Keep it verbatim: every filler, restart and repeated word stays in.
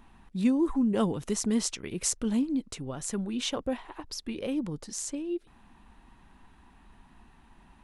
You who know of this mystery, explain it to us, and we shall perhaps be able to save you.